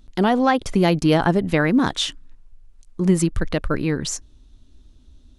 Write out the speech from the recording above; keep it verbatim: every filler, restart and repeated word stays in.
and I liked the idea of it very much. Lizzie pricked up her ears.